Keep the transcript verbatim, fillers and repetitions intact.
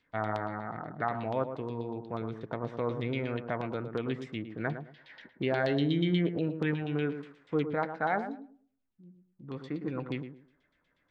a, da moto quando você estava sozinho e estava andando pelo sítio, né? E aí um primo meu foi para casa do sítio, ele não quis